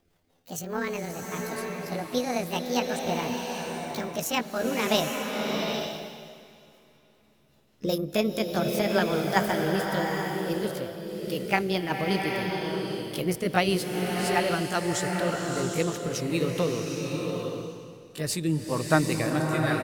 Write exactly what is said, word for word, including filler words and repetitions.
Que se muevan en los despachos. Se lo pido desde aquí a Cospedal. Que aunque sea por una vez, le intente torcer la voluntad al ministro de Industria. Que cambien la política. Que en este país se ha levantado un sector del que hemos presumido todos, que ha sido importante, que además tiene